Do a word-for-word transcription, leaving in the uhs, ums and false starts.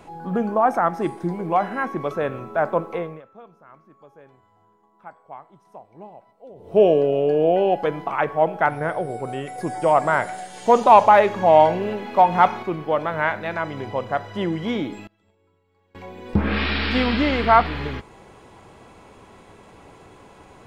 หนึ่งร้อยสามสิบถึงหนึ่งร้อยห้าสิบเปอร์เซ็นต์ แต่ตนเองเนี่ยเพิ่ม สามสิบเปอร์เซ็นต์ ขัดขวางอีกสองรอบโอ้โหเป็นตายพร้อมกันนะโอ้โหคนนี้สุดยอดมากคนต่อไปของกองทัพซุนกวนบ้างฮะแนะนำอีกหนึ่งคนครับจิวยี่จิวยี่ครับ